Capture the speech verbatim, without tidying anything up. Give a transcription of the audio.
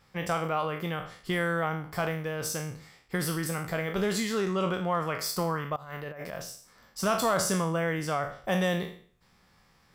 And I talk about like, you know, here I'm cutting this and here's the reason I'm cutting it. But there's usually a little bit more of like story behind it, I guess. So that's where our similarities are. And then